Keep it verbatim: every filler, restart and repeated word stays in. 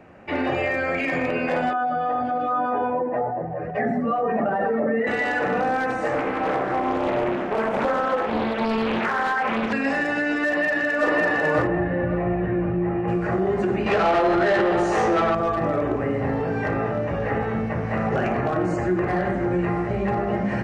Through everything